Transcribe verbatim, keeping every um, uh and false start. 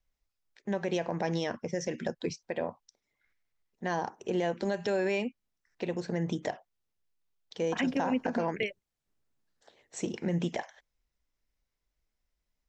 No quería compañía, ese es el plot twist, pero nada, él le adoptó un gato bebé que le puso Mentita, que de hecho Ay, qué está bonito acá conmigo. nombre. Sí, Mentita.